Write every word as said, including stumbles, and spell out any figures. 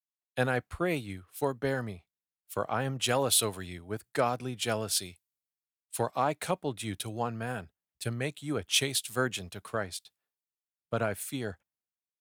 And I pray you, forbear me, for I am jealous over you with godly jealousy. For I coupled you to one man, to make you a chaste virgin to Christ. But I fear,